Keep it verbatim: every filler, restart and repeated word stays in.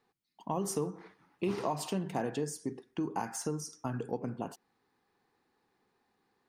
Also, eight Austrian carriages with two axles and open platforms.